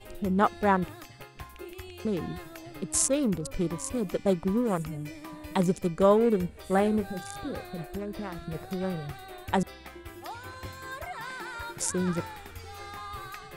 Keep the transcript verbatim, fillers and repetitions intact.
her nut-brown smooth, it seemed, as Peter said, that they grew on her, as if the gold and flame of her spirit had broke out in the corona, as scenes of